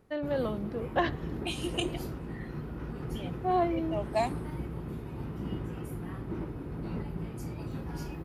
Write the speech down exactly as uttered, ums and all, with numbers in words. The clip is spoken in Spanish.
El melón, tú. Bien, ay, me toca.